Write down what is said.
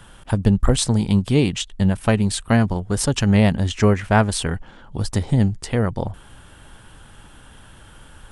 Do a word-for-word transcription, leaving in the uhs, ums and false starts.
have been personally engaged in a fighting scramble with such a man as George Vavasor was to him terrible.